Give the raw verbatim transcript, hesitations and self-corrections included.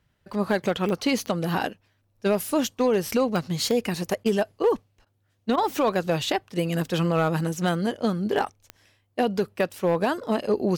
Jag kommer självklart hålla tyst om det här. Det var först då det slog mig att min tjej kanske tar illa upp. Nu har hon frågat vad jag har köpt ringen eftersom några av hennes vänner undrat. Jag har duckat frågan och är